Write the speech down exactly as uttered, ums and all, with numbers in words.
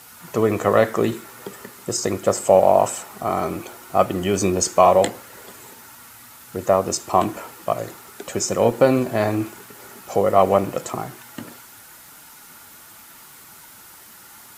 doing correctly, this thing just fall off. And I've been using this bottle without this pump by twist it open and pull it out one at a time.